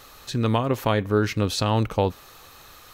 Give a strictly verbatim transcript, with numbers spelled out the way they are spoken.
in the modified version of sound called